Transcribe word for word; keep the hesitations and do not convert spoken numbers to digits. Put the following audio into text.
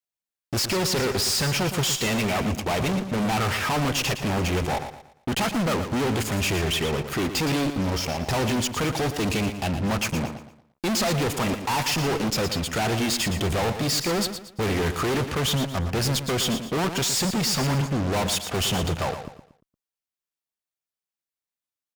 The skill set is essential for standing out and thriving no matter how much technology evolves. We're talking about real differentiators here like creativity, emotional intelligence, critical thinking, and much more. Inside, you'll find actionable insights and strategies to develop these skills, whether you're a creative person, a business person, or just simply someone who loves personal development.